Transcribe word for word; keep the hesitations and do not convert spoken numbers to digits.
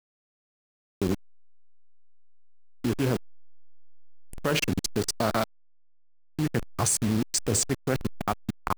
If you have questions, just, uh, you can ask me specific questions.